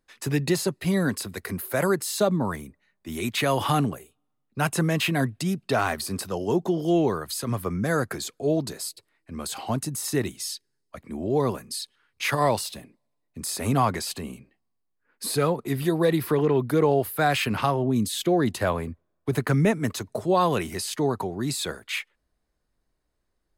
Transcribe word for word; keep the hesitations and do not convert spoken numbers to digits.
to the disappearance of the Confederate submarine, the H L Hunley, not to mention our deep dives into the local lore of some of America's oldest and most haunted cities, like New Orleans, Charleston, and Saint Augustine. So, if you're ready for a little good old-fashioned Halloween storytelling with a commitment to quality historical research,